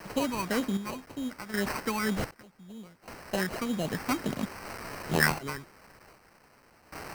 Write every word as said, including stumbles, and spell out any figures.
cable does mostly ever store the units that are sold by the company. Yeah, and then